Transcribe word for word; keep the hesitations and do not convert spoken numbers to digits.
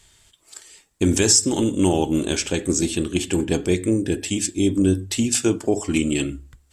Im Westen und Norden erstrecken sich in Richtung der Becken der Tiefebene tiefe Bruchlinien.